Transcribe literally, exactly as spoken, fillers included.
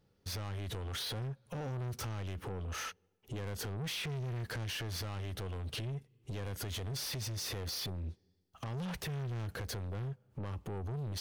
Zahid olursa o ona talip olur. Yaratılmış şeylere karşı zahid olun ki yaratıcınız sizi sevsin. Allah Teala katında mahbubun